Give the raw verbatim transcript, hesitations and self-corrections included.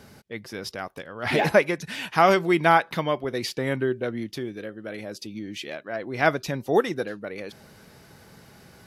exist out there, right? Yeah. Like, it's, how have we not come up with a standard W two that everybody has to use yet, right? We have a ten forty that everybody has.